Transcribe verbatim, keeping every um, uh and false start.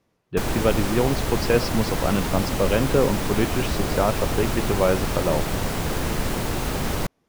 Der Privatisierungsprozess muss auf eine transparente und politisch-sozial verträgliche Weise verlaufen.